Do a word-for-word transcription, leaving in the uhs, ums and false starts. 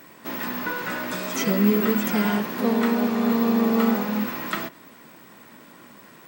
Till you tap for